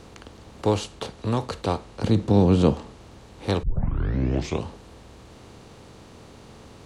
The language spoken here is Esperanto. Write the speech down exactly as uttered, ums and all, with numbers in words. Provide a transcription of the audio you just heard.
Post nokta ripozo helpas muzo.